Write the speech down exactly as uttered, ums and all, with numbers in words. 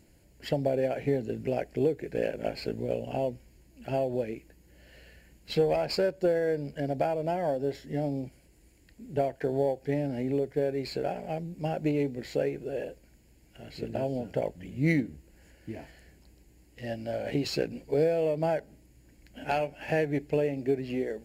somebody out here that'd like to look at that. I said, well, I'll, I'll wait. So I sat there, and in about an hour, this young doctor walked in, and he looked at it, he said, I, I might be able to save that. I said, I want to talk to you. Yeah. And uh, he said, well, I might, I'll have you playing good as you ever